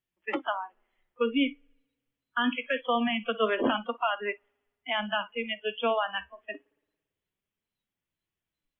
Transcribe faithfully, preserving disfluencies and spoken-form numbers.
confessare. Così anche questo momento dove il Santo Padre è andato in Mezzogiovane a confessare